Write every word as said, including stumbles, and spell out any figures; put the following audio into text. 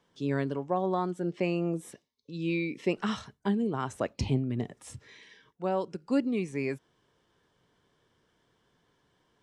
your own little roll-ons and things, you think, oh, it only lasts like ten minutes. Well, the good news is